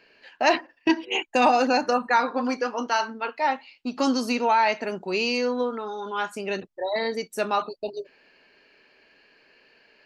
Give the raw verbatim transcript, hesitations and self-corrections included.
Estou já estou a ficar com muita vontade de marcar. E conduzir lá é tranquilo, não não há assim grande trânsito, a malta conduz